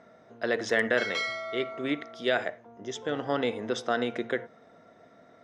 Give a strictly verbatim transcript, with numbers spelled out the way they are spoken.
Alexander ने एक tweet किया है जिसमें उन्होंने हिंदुस्तानी क्रिकेट